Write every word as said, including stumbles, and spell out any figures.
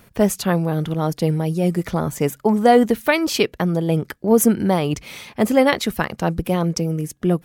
first time round while I was doing my yoga classes, although the friendship and the link wasn't made until in actual fact I began doing these blog